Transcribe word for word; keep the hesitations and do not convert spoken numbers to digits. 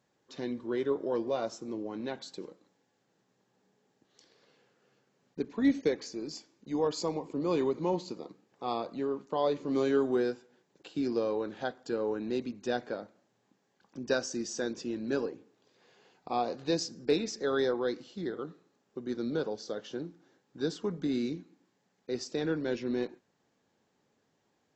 ten greater or less than the one next to it. The prefixes, you are somewhat familiar with most of them. Uh, you're probably familiar with kilo and hecto and maybe deca, deci, centi, and milli. Uh, this base area right here would be the middle section. This would be a standard measurement